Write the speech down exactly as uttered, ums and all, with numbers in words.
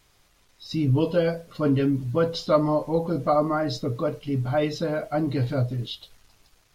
Sie wurde von dem Potsdamer Orgelbaumeister Gottlieb Heise angefertigt.